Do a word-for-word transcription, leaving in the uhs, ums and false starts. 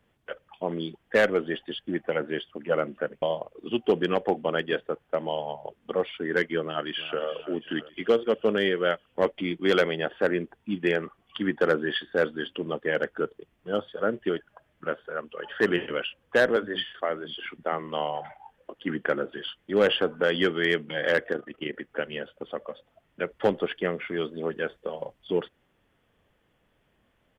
ami tervezést és kivitelezést fog jelenteni. Az utóbbi napokban egyeztettem a brassai regionális útügy igazgatónéjével, aki véleménye szerint idén kivitelezési szerződést tudnak erre kötni. Mi azt jelenti, hogy lesz nem tudom, egy fél éves tervezési fázis, és utána a kivitelezés. Jó esetben jövő évben elkezdik építeni ezt a szakaszt. De fontos kihangsúlyozni, hogy ezt az ország